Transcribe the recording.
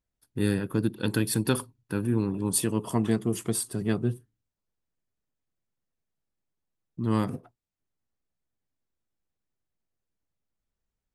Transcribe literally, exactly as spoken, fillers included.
Et il y a quoi d'autre? Hunter x Hunter, t'as vu, on, ils vont aussi reprendre bientôt, je sais pas si t'as regardé. Ouais.